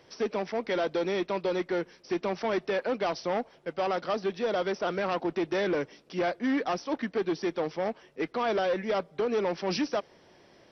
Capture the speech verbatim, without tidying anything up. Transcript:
cet enfant qu'elle a donné, étant donné que cet enfant était un garçon, mais par la grâce de Dieu, elle avait sa mère à côté d'elle qui a eu à s'occuper de cet enfant, et quand elle, a, elle lui a donné l'enfant juste après,